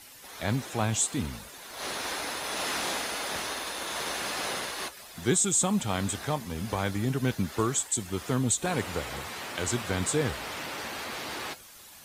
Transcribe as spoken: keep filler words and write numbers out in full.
and flash steam. This is sometimes accompanied by the intermittent bursts of the thermostatic valve as it vents air.